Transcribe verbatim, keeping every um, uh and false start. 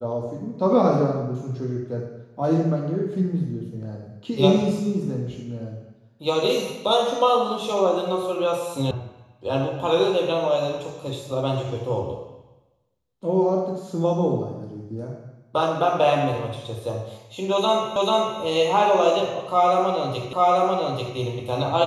Ya o filmi tabii hayran oluyorsun çocukken. Iron Man gibi bir film izliyorsun yani. Ki en iyisini izlemişim yani. Ya reis, ben şu Marvel'ın şey olaylarından sonra biraz sinirlendim. Yani bu paralel evren olayları çok karıştılar, bence kötü oldu. O artık sıvaba olaylarıydı ya. Ben ben beğenmedim açıkçası yani. Şimdi o zaman, o zaman e, her olayda kahraman ölecek, kahraman ölecek diyelim bir tane.